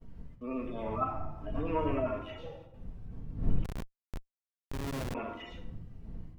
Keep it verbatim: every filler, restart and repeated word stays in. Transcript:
人間は何者なのでしょう。